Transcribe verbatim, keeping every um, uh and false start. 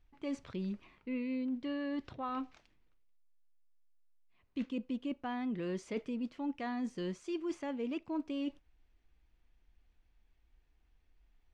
Esprit, une, deux, trois. Pique, pique, épingle, sept et huit font quinze, si vous savez les compter.